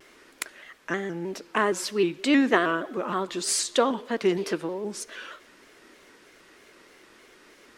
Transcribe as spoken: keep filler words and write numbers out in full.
And as we do that, I'll just stop at intervals